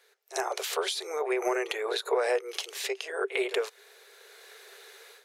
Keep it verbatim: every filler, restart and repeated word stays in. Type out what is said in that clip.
Now, the first thing that we want to do is go ahead and configure a device.